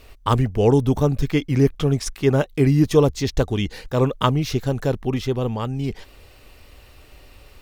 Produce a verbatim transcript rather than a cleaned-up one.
আমি বড় দোকান থেকে ইলেকট্রনিক্স কেনা এড়িয়ে চলার চেষ্টা করি কারণ আমি সেখানকার পরিষেবার মান নিয়ে